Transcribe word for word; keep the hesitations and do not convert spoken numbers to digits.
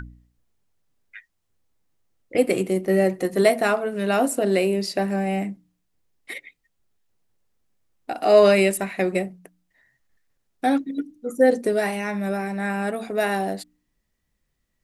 ايه ده ايه ده ده ده تلاتة عمرو بن العاص ولا ايه؟ مش فاهمة يعني. اه هي صح بجد. انا خلاص خسرت بقى يا عم، بقى انا هروح بقى.